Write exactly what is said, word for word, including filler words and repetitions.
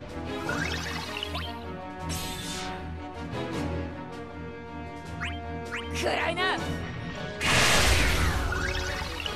暗いな。